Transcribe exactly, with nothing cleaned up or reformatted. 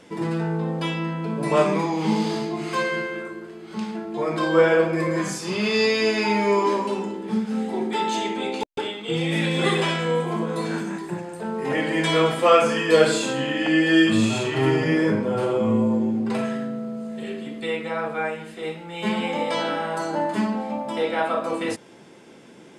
O Manu, quando era um nenezinho, com piti pequenininho, ele não fazia xixi, não. Ele pegava a enfermeira, pegava a professora.